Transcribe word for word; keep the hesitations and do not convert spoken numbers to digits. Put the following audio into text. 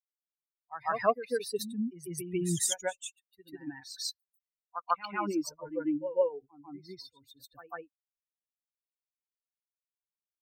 Our healthcare system is being stretched to the max. Our counties are running low on resources to fight